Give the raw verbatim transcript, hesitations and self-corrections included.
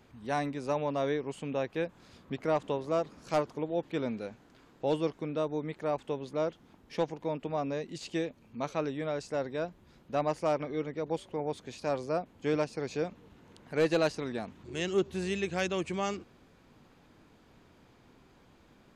yangi zamonaviy rusumdagi mikroavtobuslar xarid qilib olib kelindi. Hozirgi kunda bu mikroavtobuslar Shofirkon tumani ichki mahalliy yo'nalishlarga Damaslarni o'rniga bosqichma-bosqich tarzda joylashtirishi rejalashtirilgan. Men o'ttiz yillik haydovchiman.